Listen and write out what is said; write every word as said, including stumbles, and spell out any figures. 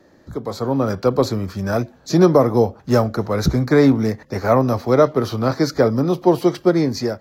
que pasaron a la etapa semifinal. Sin embargo, y aunque parezca increíble, dejaron afuera personajes que al menos por su experiencia